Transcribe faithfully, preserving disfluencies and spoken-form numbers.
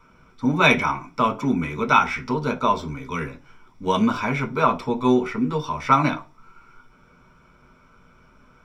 从外长到驻美国大使都在告诉美国人，我们还是不要脱钩，什么都好商量。